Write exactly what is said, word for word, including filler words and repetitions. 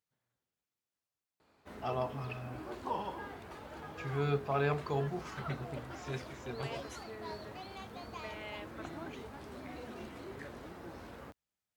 Alors, euh, tu veux parler encore bouffe? C'est c'est bon. Ouais, parce que, ben, franchement, j'ai